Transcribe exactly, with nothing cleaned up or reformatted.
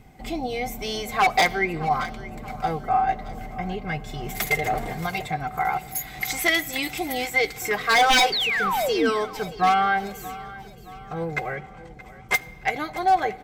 You can use these however you want. Oh God, I need my keys to get it open. Let me turn the car off. She says you can use it to highlight, to conceal, to bronze. Oh Lord. I don't want to like